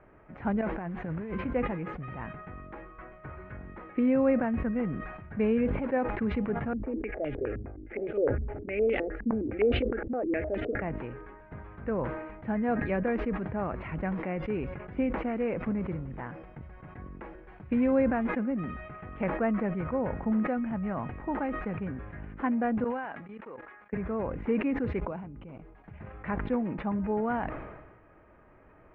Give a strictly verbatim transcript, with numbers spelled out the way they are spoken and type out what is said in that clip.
저녁 방송을 시작하겠습니다. 브이오에이 방송은 매일 새벽 두 시부터 세 시까지, 그리고 매일 아침 네 시부터 여섯 시까지, 또 저녁 여덟 시부터 자정까지 세 차례 보내드립니다. 브이오에이 방송은 객관적이고 공정하며 포괄적인 한반도와 미국 그리고 세계 소식과 함께 각종 정보와